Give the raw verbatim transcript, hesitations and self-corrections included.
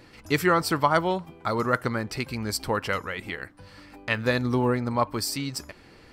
If you're on survival, I would recommend taking this torch out right here, and then luring them up with seeds.